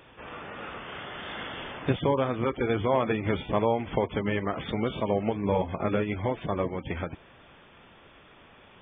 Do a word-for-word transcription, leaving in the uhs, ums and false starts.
حصار حضرت رضا علیه السلام فاطمه معصومه سلام الله علیها صلواتی هدیه.